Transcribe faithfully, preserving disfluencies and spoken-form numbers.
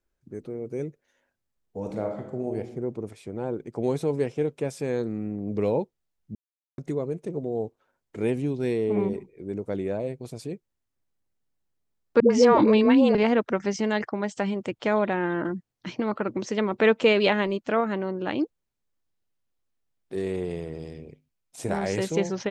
Director de hotel. O trabajar como viajero profesional. Y como esos viajeros que hacen blog antiguamente, como review Mm, de, de localidades, cosas así. Pues yo me imagino viajero profesional como esta gente que ahora, ay, no me acuerdo cómo se llama, pero que viajan y trabajan online. Eh, No ¿será sé si eso eso?